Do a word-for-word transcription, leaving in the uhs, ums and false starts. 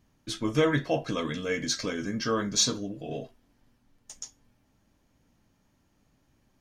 Were very popular in ladies' clothing during the Civil War.